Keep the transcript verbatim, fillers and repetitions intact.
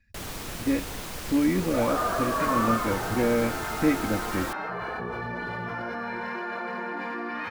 で、そういうのはアップされてもなんかこれはフェイクだって